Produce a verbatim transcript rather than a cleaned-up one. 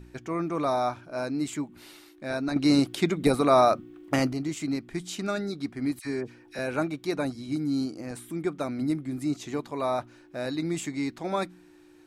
Toronto la nishu nangi kirup gazola dendishine pechinani gi pemizu rangi kedan yini sungyop dan minim gunzin chijo thola lingmishu gi thoma